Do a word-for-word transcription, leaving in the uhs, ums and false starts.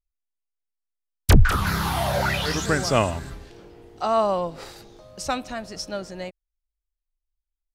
Favorite Prince song? Oh, Sometimes It Snows in April.